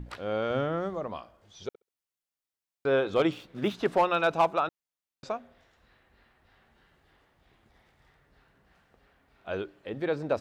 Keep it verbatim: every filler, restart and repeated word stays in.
Äh, warte mal. Soll ich Licht hier vorne an der Tafel an? Besser? Also entweder sind das